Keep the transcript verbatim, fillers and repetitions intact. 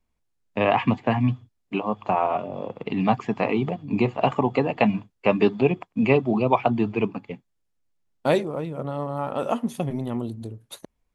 آه، احمد فهمي، اللي هو بتاع آه، الماكس تقريبا، جه في اخره كده، كان كان بيتضرب، جابوا جابوا حد يتضرب مكانه. ايوه ايوه، انا احمد فهمي مين يعمل لي الدوري؟